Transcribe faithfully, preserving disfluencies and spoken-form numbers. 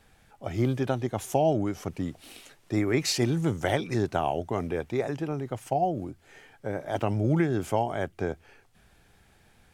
Og hele det, der ligger forud, fordi det er jo ikke selve valget, der er afgørende der. Det er alt det, der ligger forud. Er der mulighed for, at